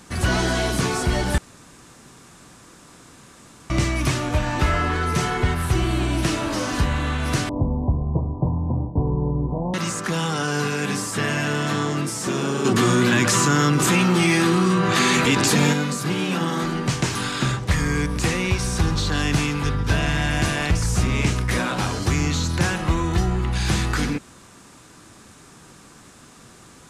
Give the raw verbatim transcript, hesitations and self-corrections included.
Something new, it turns me on. Good day, sunshine in the backseat. God, I wish that road could.